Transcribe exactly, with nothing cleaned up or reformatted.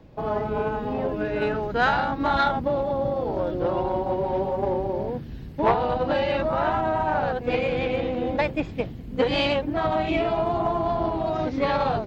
Поливати дрібною сльозою.